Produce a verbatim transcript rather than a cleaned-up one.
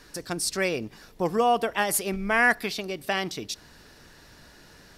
a constraint, but rather as a marketing advantage.